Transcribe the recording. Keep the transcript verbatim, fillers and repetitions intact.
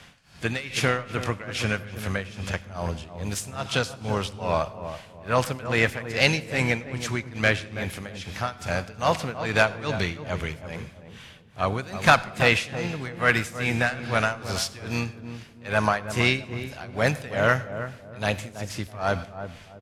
the nature of the progression of information technology. And it's not just Moore's Law. It ultimately affects anything in which we can measure the information content, and ultimately that will be everything. Uh, within computation, we've already seen that when I was a student at M I T. I went there in nineteen sixty-five